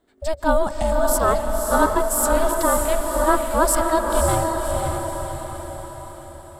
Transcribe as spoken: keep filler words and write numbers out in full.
जे कहू एगो साल हम अपन सेल्फ टारगेट पूरा क सकब कि नहीं।